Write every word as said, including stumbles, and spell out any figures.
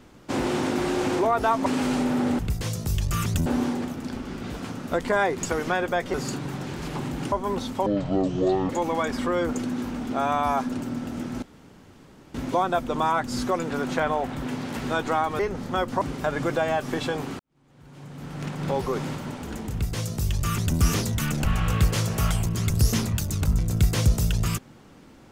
Lined up. Okay, so we made it back in. Problems all the way through. Uh, lined up the marks, got into the channel. No drama. In, no problem. Had a good day out fishing. All good.